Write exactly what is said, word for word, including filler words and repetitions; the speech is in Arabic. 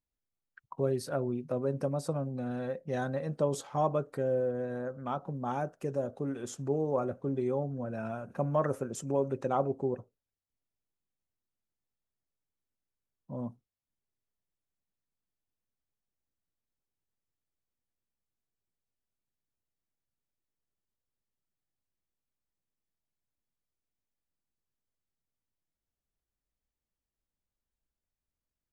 كويس قوي. طب انت مثلا آه، يعني انت واصحابك آه، معاكم ميعاد كده كل اسبوع ولا كل يوم ولا كم مرة في الاسبوع بتلعبوا كورة؟ اه.